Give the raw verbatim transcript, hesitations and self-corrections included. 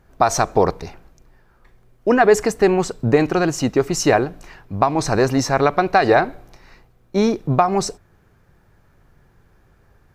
Pasaporte. Una vez que estemos dentro del sitio oficial, vamos a deslizar la pantalla y vamos